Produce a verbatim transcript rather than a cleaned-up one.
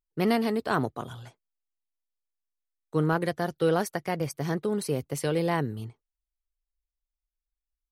Mennäänhän nyt aamupalalle. Kun Magda tarttui lasta kädestä, hän tunsi, että se oli lämmin.